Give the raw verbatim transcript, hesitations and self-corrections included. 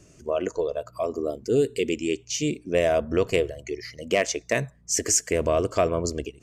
varlık olarak algılandığı ebediyetçi veya blok evren görüşüne gerçekten sıkı sıkıya bağlı kalmamız mı gerekiyor?